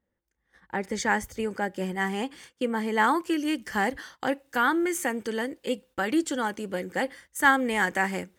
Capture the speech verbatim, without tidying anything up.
अर्थशास्त्रियों का कहना है कि महिलाओं के लिए घर और काम में संतुलन एक बड़ी चुनौती बनकर सामने आता है।